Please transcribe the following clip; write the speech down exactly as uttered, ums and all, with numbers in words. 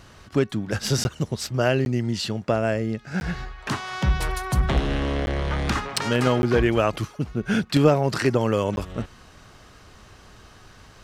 Poitou, là ça s'annonce mal une émission pareille. Mais non, vous allez voir, tout, tout va rentrer dans l'ordre.